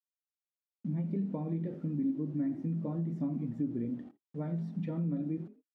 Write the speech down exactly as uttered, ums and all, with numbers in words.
Michael Paoletta from "Billboard" magazine called the song "exuberant", whilst John Mulvey